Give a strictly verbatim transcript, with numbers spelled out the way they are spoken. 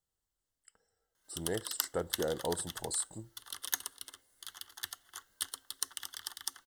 Zunächst stand hier ein Außenposten.